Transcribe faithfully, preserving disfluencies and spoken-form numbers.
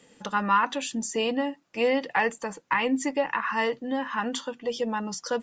dramatischen Szene gilt als das einzige erhaltene handschriftliche Manuskript